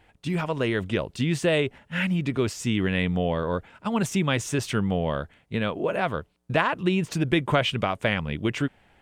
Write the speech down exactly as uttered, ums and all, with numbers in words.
Do you have a layer of guilt? Do you say, I need to go see Renee more, or I want to see my sister more, you know, whatever? That leads to the big question about family, which re-